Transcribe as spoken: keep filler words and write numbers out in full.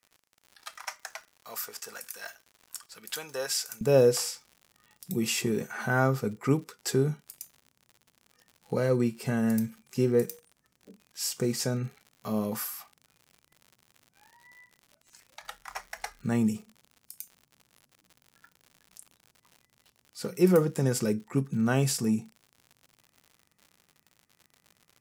of fifty like that. So between this and this, we should have a group too, where we can give it spacing of ninety. So if everything is like grouped nicely,